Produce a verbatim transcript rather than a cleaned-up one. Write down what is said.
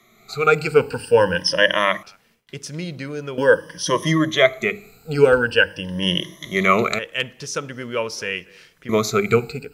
So when I give a performance, I act, it's me doing the work. So if you reject it, you are rejecting me, you know? And, and to some degree, we always say, people always say, don't take it